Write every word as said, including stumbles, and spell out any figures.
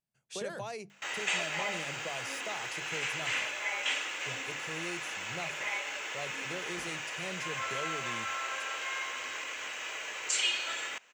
But sure. if I take my money and buy stocks, it creates nothing. Yeah. It creates nothing. Like, there is a tangibility